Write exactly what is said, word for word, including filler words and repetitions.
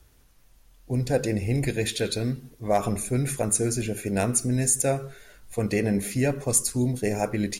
Unter den Hingerichteten waren fünf französische Finanzminister, von denen vier posthum rehabilitiert